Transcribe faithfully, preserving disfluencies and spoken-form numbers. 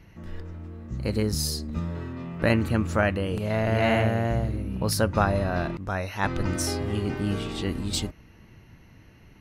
It is Bandcamp Friday. Yay! Also by uh by Happens. You you should you should.